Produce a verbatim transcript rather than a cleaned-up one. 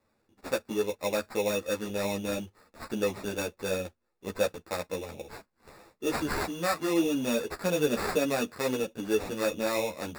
check the electrolyte every now and then to make sure that uh, it's at the proper levels. This is not really in the, it's kind of in a semi-permanent position right now. I'm